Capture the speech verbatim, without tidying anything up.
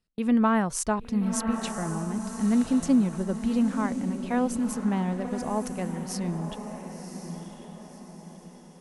Even Miles stopped in his speech for a moment, and then continued with a beating heart and a carelessness of manner that was altogether assumed.